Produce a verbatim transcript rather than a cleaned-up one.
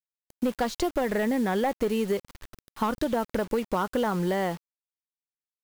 நீ கஷ்டப்படுறன்னு நல்லா தெரியுது. ஆர்த்தோ டாக்டரை போய் பார்க்கலாம்ல?